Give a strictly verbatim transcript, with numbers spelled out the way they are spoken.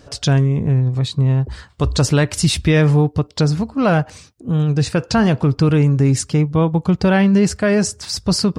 doświadczeń właśnie podczas lekcji śpiewu, podczas w ogóle doświadczania kultury indyjskiej, bo, bo kultura indyjska jest w sposób